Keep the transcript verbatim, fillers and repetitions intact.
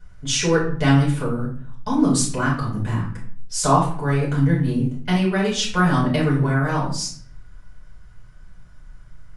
Short, downy fur, almost black on the back, soft gray underneath, and a reddish brown everywhere else.